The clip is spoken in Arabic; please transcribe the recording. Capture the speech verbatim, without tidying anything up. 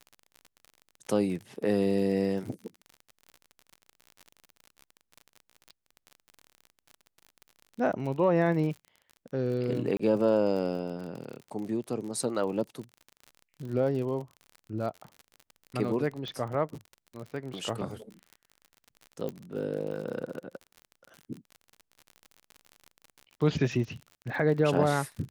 طيب آه... لا الموضوع يعني آه... الإجابة كمبيوتر مثلا أو لابتوب. لا يا بابا، لا. ما انا قلت كيبورد. لك مش كهرباء، انا قلت لك مش مش كهرباء. كهرباء. طب آه... بص يا سيدي، الحاجة دي مش عبارة عارف.